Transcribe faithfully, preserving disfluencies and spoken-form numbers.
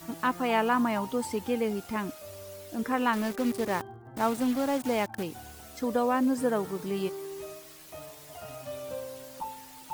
आफाया लामायाव दसे गेलेहैथां। ओंखारलाङो गोमजोरा। रावजोंबो रायज्लायाखै। सौदावआ नोजोराव गोग्लैयो।